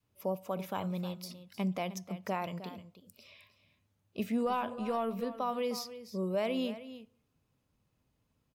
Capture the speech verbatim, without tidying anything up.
for forty-five minutes, and that's a guarantee. If you are your willpower is very